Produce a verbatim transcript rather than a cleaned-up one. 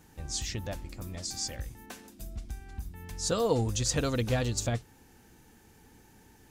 should that become necessary. So just head over to Gadgets Factory.